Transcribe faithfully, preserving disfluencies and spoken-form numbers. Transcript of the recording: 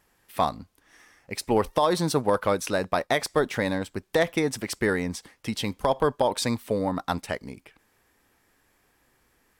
fun. Explore thousands of workouts led by expert trainers with decades of experience teaching proper boxing form and technique.